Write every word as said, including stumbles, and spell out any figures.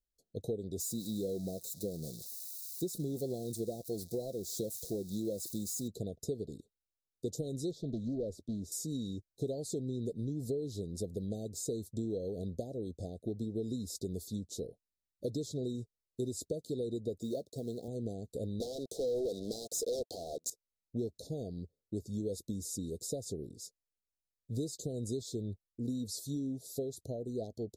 according to C E O Mark Gurman. This move aligns with Apple's broader shift toward U S B C connectivity. The transition to U S B C could also mean that new versions of the MagSafe Duo and battery pack will be released in the future. Additionally, it is speculated that the upcoming iMac and non-Pro and Max AirPods will come with U S B C accessories. This transition leaves few first-party Apple